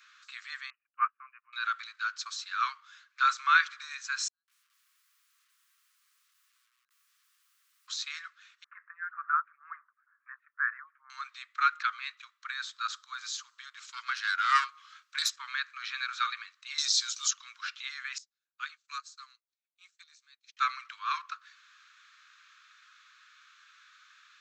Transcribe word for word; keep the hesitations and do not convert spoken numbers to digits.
que vivem em situação de vulnerabilidade social, das mais de dezessete auxílio e que tem ajudado muito nesse período onde praticamente o preço das coisas subiu de forma geral, principalmente nos gêneros alimentícios, nos combustíveis. A inflação, infelizmente, está muito alta.